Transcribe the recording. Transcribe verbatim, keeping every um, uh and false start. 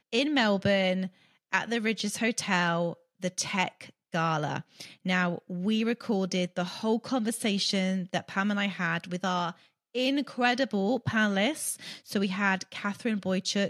in Melbourne at the Rydges Hotel, the Tech Gala. Now, we recorded the whole conversation that Pam and I had with our incredible panelists. So we had Catherine Boychuk,